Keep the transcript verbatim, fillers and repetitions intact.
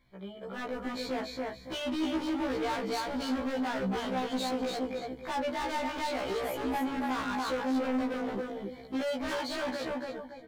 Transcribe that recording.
കവിതാ